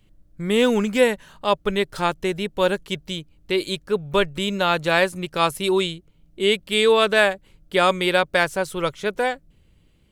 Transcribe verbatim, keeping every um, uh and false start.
में हून गै अपने खाते दी परख कीती ते इक बड्डी नाजायज निकासी होई। एह् केह् होआ दा ऐ? क्या मेरा पैसा सुरक्षत ऐ?